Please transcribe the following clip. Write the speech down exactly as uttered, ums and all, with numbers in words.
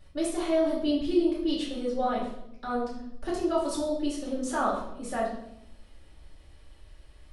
Mister Hale had been peeling a peach for his wife, and, cutting off a small piece for himself, he said,